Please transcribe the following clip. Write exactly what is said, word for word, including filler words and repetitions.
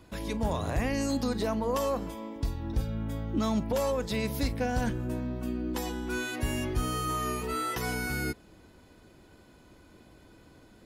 que morrendo de amor não pôde ficar.